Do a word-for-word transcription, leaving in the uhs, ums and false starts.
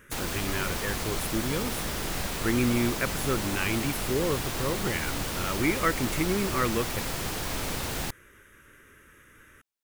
I'm hanging out at Airquote Studios, bringing you episode ninety-four of the program. Uh, we are continuing our look at